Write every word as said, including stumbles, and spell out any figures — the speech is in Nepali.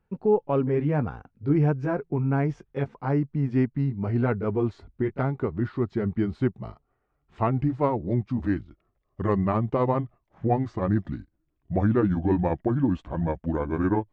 को अल्मेरियामा दुई हजार उन्नाइस एफआइपिजेपी महिला डबल्स पेटाङ्क विश्व च्याम्पियनसिपमा फान्टिफा वोङचुभेज र नान्तावान ह्वाङ सानितले महिला युगलमा पहिलो स्थानमा पुरा गरेर